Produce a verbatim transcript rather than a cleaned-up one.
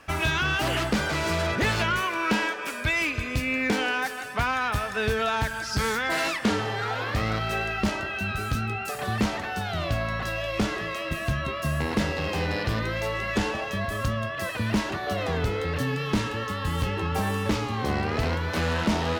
You don't have to be like father, like son.